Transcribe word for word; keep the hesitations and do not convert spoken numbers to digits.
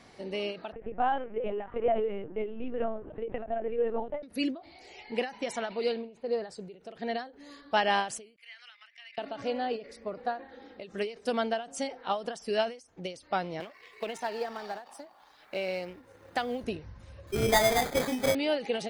de participar en la Feria de, del Libro, la Feria Internacional del Libro de Bogotá, en Filbo, gracias al apoyo del Ministerio de la Subdirector General para seguir creando la marca de Cartagena y exportar el proyecto Mandarache a otras ciudades de España, ¿no? Con esa guía Mandarache eh, tan útil. Y la verdad es que es un premio del que nos